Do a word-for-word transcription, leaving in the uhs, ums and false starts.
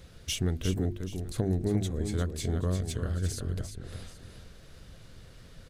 주시면 되고, 선곡은 저희 제작진과 제가 하겠습니다.